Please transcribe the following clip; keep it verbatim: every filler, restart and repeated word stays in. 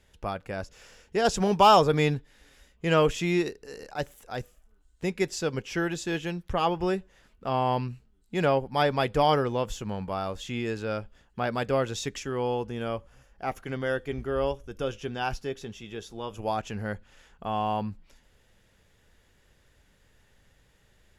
podcast. Yeah, Simone Biles. I mean, you know, she. I I think it's a mature decision, probably. Um, you know, my, my daughter loves Simone Biles. She is a my my daughter's a six year old, you know, African American girl that does gymnastics, and she just loves watching her. Um,